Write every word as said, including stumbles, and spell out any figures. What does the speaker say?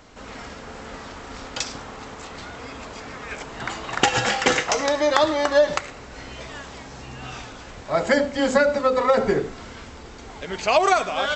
Alveg yfir, alveg yfir. Það er fimmtíu sentimetrar eftir. Erum við klárað það?